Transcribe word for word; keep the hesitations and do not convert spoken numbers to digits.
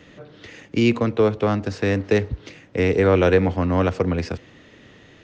Y con todos estos antecedentes eh, evaluaremos o no la formalización.